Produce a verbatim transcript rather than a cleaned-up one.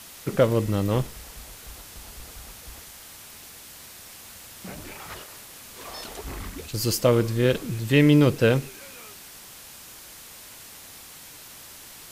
Rurka wodna, no. Jeszcze zostały dwie, dwie minuty.